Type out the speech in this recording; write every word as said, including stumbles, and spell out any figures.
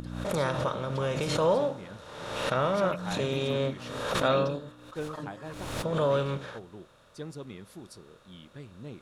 nhà khoảng là mười cây số đó thì uh, không rồi